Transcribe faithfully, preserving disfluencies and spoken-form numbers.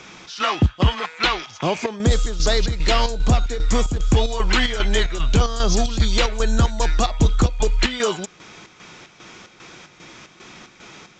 Slow on the floor. I'm from Memphis, baby. Gon' pop that pussy for a real nigga. Don Julio, and I'ma pop a couple pills.